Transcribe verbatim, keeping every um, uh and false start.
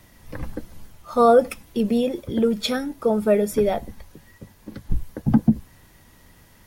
Hulk y Bill luchan con ferocidad.